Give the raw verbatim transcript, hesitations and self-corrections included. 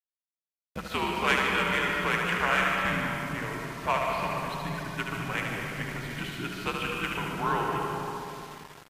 So it's like, I mean, it's like trying to, you know, talk to someone who speaks a different language because you just, it's such a different world.